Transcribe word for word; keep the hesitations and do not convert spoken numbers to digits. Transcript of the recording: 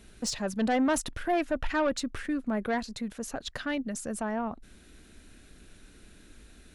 First husband, I must pray for power to prove my gratitude for such kindness as I ought.